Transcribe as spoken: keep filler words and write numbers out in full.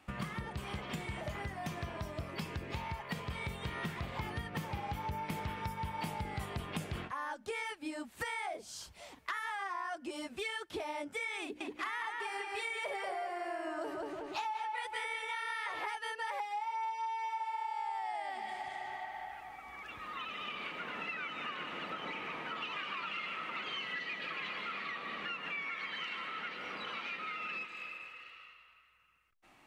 I'll give you fish, I'll give you candy, I'll give you everything I have in my